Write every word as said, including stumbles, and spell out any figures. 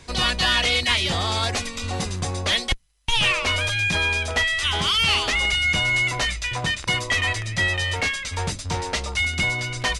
Magari na yoru.